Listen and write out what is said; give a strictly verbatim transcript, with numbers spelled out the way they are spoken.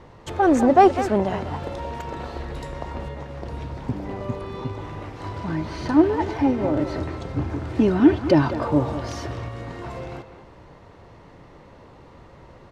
Buns in the baker's window. Why, Charlotte Haywood, you are a dark horse.